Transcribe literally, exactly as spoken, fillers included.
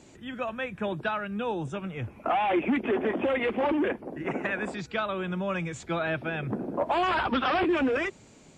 You've got a mate called Darren Knowles, haven't you? Aye, who did it? Tell you phone me? Yeah, this is Gallo in the morning at Scott F M. Oh, I was I on the radio.